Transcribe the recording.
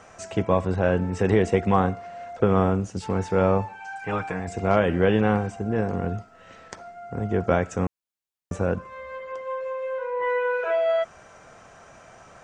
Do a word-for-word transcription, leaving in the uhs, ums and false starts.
Just keep off his head. He said, here, take mine. Put him on, such my throw. He looked at me and said, all right, you ready now? I said, yeah, I'm ready. And I give it back to him. His head.